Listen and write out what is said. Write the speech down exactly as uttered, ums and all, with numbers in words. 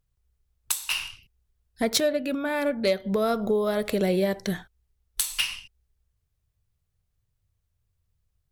Acholi gimaro dek boo agura ki layata.